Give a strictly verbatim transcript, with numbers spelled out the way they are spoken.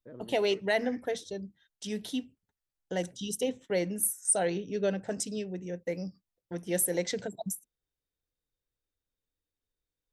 Okay, wait, random question. Do you keep, like, do you stay friends? Sorry, you're going to continue with your thing, with your selection because I'm